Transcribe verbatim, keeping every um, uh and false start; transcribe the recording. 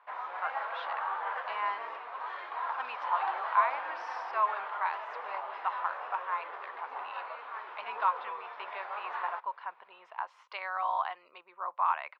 partnership. And let me tell you, I was so impressed with the heart behind their company. I think often we think of these medical companies as sterile and maybe robotic,